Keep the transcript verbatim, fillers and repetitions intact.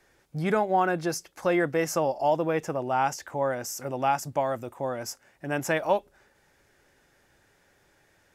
You don't want to just play your bass solo all the way to the last chorus or the last bar of the chorus and then say, oh,